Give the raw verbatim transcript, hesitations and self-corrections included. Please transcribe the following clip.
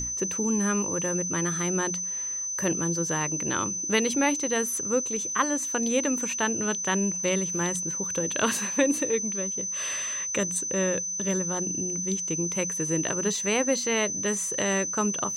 zu tun haben oder mit meiner Heimat, könnte man so sagen, genau. Wenn ich möchte, dass wirklich alles von jedem verstanden wird, dann wähle ich meistens Hochdeutsch aus, wenn es irgendwelche ganz äh, relevanten, wichtigen Texte sind. Aber das Schwäbische, das äh, kommt oft